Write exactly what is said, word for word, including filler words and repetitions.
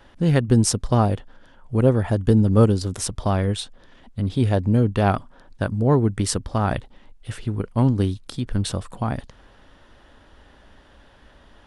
They had been supplied, whatever had been the motives of the suppliers, and he had no doubt that more would be supplied if he would only keep himself quiet.